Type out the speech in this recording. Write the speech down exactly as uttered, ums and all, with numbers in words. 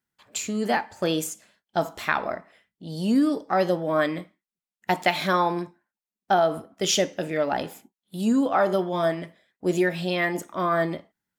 to that place of power. You are the one at the helm of the ship of your life. You are the one with your hands on